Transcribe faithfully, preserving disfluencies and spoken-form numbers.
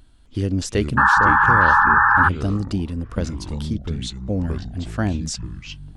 He had mistaken it for a pair, and had done the deed in the presence of keepers, owner, and friends.